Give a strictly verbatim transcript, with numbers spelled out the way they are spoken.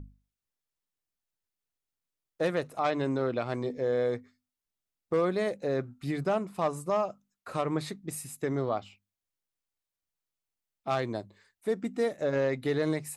Evet, aynen öyle. Hani e, böyle e, birden fazla karmaşık bir sistemi var. Aynen. Ve bir de e, geleneksel